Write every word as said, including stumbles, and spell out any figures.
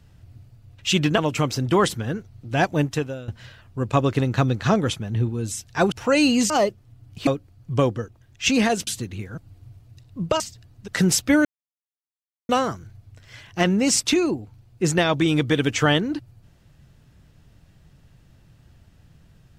She did Donald Trump's endorsement. That went to the Republican incumbent congressman who was outpraised, but he wrote Boebert. She has stood here, but the conspiracy on. And this, too, is now being a bit of a trend.